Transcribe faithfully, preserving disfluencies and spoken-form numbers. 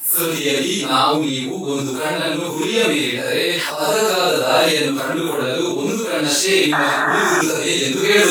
ಕೃತಿಯಲ್ಲಿ ನಾವು ನೀವು ಒಂದು ಕಣ್ಣನ್ನು ಗುರಿಯ ಮೇಲಿಟ್ಟರೆ ಹದಕಾದ ದಾರಿಯನ್ನು ಕಂಡುಕೊಳ್ಳಲು ಒಂದು ಕಣ್ಣಷ್ಟೇ ನಿಮಗೆ ಉಳಿದಿರುತ್ತದೆ ಎಂದು ಹೇಳುತ್ತಾರೆ.